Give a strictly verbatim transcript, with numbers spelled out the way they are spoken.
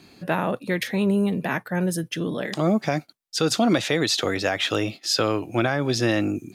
about your training and background as a jeweler. Oh, okay. So it's one of my favorite stories, actually. So when I was in